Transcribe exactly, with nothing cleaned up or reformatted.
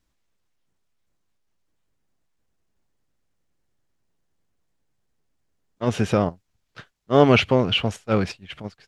Non, c'est ça. Non, moi je pense, je pense ça aussi. Je pense que